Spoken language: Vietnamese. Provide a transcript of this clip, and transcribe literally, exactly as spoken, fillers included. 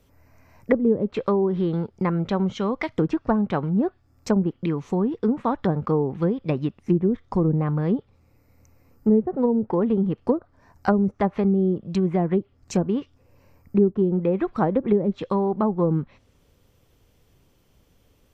W H O hiện nằm trong số các tổ chức quan trọng nhất trong việc điều phối ứng phó toàn cầu với đại dịch virus corona mới. Người phát ngôn của Liên Hiệp Quốc, ông Stephane Dujarric cho biết, điều kiện để rút khỏi W H O bao gồm